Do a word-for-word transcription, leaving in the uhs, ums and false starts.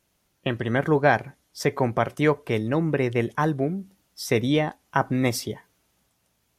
En primer lugar, se compartió que el nombre del álbum sería Amnesia.